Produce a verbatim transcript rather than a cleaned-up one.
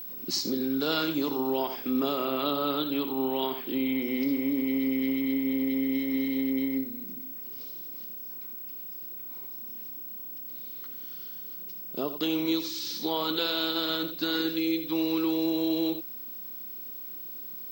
بسم الله الرحمن الرحيم أقم الصلاة لدلوك